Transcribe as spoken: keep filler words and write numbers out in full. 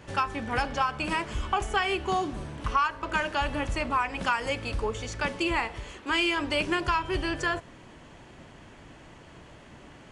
काफ़ी भड़क जाती है और सई को हाथ पकड़कर घर से बाहर निकालने की कोशिश करती है। वहीं अब देखना काफ़ी दिलचस्प